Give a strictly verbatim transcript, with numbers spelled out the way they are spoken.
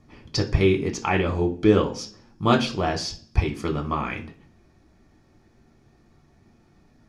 to pay its Idaho bills, much less pay for the mine.